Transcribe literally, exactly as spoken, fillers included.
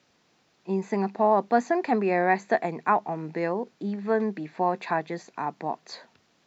In Singapore a person can be arrested and out on bail even before charges are brought